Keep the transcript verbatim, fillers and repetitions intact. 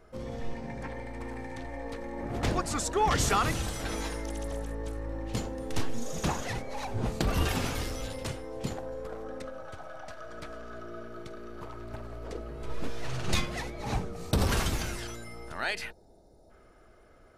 What's the score, Sonic? All right.